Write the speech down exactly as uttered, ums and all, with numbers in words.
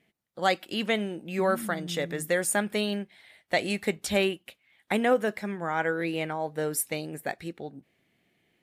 like even your mm. friendship? Is there something that you could take? I know the camaraderie and all those things that people